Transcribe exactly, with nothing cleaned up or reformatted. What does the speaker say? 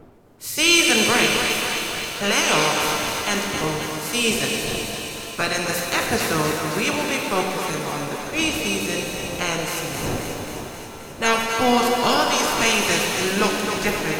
Season break, playoffs, and postseason. But in this episode, we will be focusing on the preseason and season. Now, of course, all these phases look different